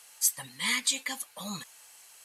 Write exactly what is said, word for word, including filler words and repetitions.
It's the magic of Omen.